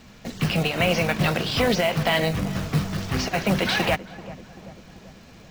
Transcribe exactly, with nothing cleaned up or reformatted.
It can be amazing, but if nobody hears it, then, so I think that she gets